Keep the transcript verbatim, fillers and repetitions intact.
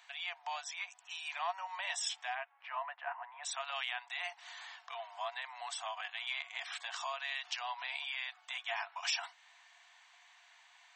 برای بازی ایران و مصر در جام جهانی سال آینده به عنوان مسابقه افتخار جامعه دگرباشان.